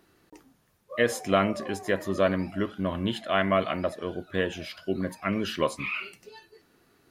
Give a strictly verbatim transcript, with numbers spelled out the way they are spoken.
Estland ist ja zu seinem Glück noch nicht einmal an das europäische Stromnetz angeschlossen.